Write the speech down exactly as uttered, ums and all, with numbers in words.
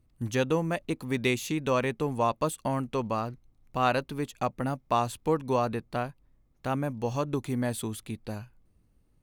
ਜਦੋਂ ਮੈਂ ਇੱਕ ਵਿਦੇਸ਼ੀ ਦੌਰੇ ਤੋਂ ਵਾਪਸ ਆਉਣ ਤੋਂ ਬਾਅਦ ਭਾਰਤ ਵਿੱਚ ਆਪਣਾ ਪਾਸਪੋਰਟ ਗੁਆ ਦਿੱਤਾ ਤਾਂ ਮੈਂ ਬਹੁਤ ਦੁਖੀ ਮਹਿਸੂਸ ਕੀਤਾ।